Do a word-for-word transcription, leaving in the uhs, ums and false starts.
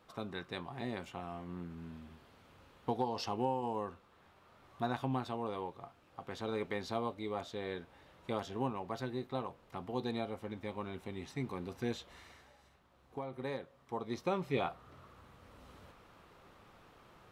Bastante el tema, ¿eh? O sea, mmm, poco sabor, me ha dejado un mal sabor de boca, a pesar de que pensaba que iba a ser, que iba a ser bueno. Lo que pasa es que, claro, tampoco tenía referencia con el Fenix cinco, entonces, ¿cuál creer? Por distancia,